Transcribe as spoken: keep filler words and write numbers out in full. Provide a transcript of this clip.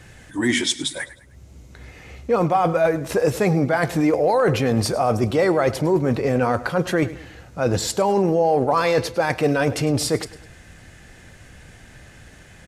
egregious mistake. You know, Bob, uh, th- thinking back to the origins of the gay rights movement in our country, uh, the Stonewall riots back in nineteen sixty.